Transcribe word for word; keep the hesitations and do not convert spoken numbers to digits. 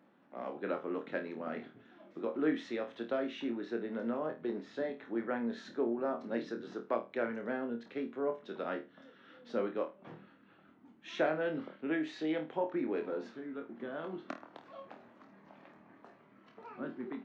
Uh, we're going to have a look anyway. We've got Lucy off today. She was ill in the night, been sick. We rang the school up and they said there's a bug going around and to keep her off today. So we've got Shannon, Lucy and Poppy with us. Two little girls. Where's my big